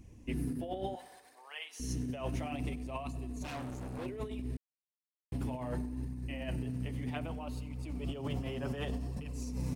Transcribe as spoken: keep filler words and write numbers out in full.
A full race Valvetronic exhaust. It sounds literally like a car. And if you haven't watched the YouTube video we made of it, it's